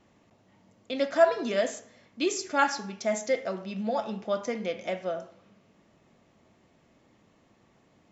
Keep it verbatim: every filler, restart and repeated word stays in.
in the coming years this trust will be tested and will be more important than ever